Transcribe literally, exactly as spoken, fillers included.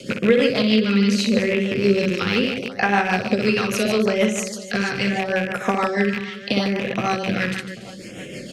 really any women's charity you would like, uh, but we also have a list uh, in our card and on our